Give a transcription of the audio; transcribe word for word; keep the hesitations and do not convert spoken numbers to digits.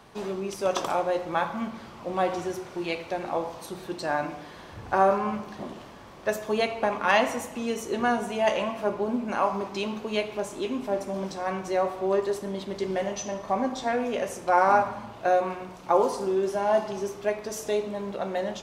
viele Research-Arbeit machen, um halt dieses Projekt dann auch zu füttern. Ähm, Das Projekt beim I S S B ist immer sehr eng verbunden, auch mit dem Projekt, was ebenfalls momentan sehr auf Hold ist, nämlich mit dem Management Commentary. Es war ähm, Auslöser dieses Practice Statement on Management